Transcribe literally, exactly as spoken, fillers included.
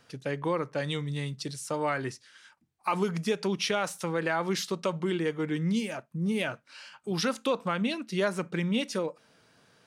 Китай-город, и они у меня интересовались. А вы где-то участвовали, а вы что-то были? Я говорю, нет, нет. Уже в тот момент я заприметил